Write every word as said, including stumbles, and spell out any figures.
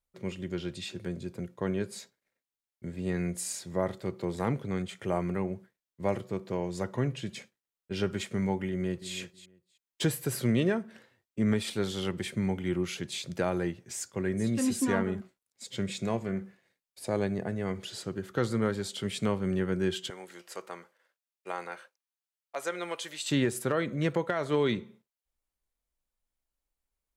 Możliwe, że dzisiaj będzie ten koniec, więc warto to zamknąć klamrą, warto to zakończyć, żebyśmy mogli mieć czyste sumienia i myślę, że żebyśmy mogli ruszyć dalej z kolejnymi z sesjami, nowym. z czymś nowym. Wcale nie, a nie mam przy sobie. W każdym razie z czymś nowym, nie będę jeszcze mówił, co tam w planach. A ze mną oczywiście jest Roy. Nie pokazuj!